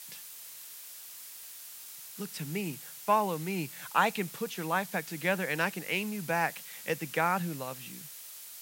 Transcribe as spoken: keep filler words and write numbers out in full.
Look to me, follow me. I can put your life back together and I can aim you back at the God who loves you.